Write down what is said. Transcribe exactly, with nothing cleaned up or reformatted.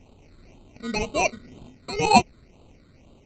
And that's it. I did it.